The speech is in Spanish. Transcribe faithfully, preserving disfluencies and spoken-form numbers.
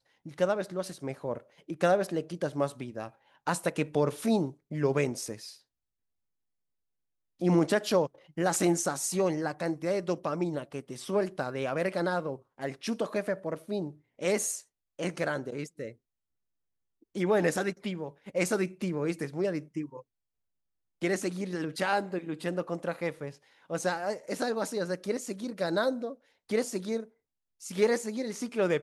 Y cada vez lo haces mejor y cada vez le quitas más vida hasta que por fin lo vences. Y muchacho, la sensación, la cantidad de dopamina que te suelta de haber ganado al chuto jefe por fin es, es grande, ¿viste? Y bueno, es adictivo, es adictivo, ¿viste? Es muy adictivo. Quieres seguir luchando y luchando contra jefes. O sea, es algo así, o sea, quieres seguir ganando, quieres seguir, si quieres seguir el ciclo de